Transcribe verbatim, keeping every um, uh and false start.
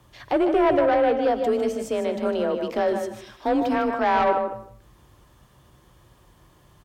I think they had the right idea of doing this in San Antonio because hometown crowd